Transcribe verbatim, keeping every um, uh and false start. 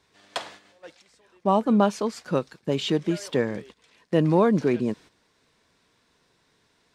While the mussels cook, they should be stirred. Then more ingredients